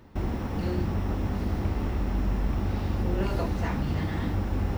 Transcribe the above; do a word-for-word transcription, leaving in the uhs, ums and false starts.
หรือกูเลิกกับสามีแล้วนะ